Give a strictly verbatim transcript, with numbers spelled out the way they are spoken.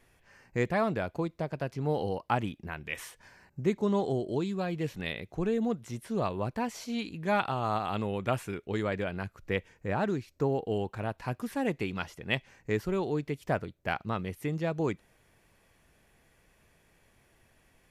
えー、台湾ではこういった形もありなんです。で、このお祝いですね、これも実は私が あ, あの出すお祝いではなくて、ある人から託されていましてね、それを置いてきたといった、まあ、メッセンジャーボーイ